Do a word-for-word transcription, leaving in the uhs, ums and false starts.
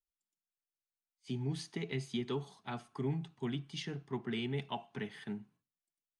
Sie musste es jedoch aufgrund politischer Probleme abbrechen.